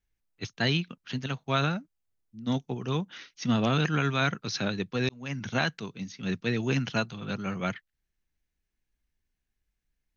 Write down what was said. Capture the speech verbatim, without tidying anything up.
Está ahí frente a la jugada, no cobró, encima va a verlo al V A R, o sea, después de un buen rato, encima, después de buen rato va a verlo al V A R.